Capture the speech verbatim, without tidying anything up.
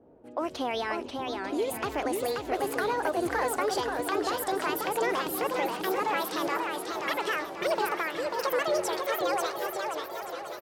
Or carry on. Or carry on. Use effortlessly with this auto open close function. Some best-in-class ergonomics, smooth proof, and rubberized handle. Abracao, I'm a pistol bar, because Mother Nature has no limit.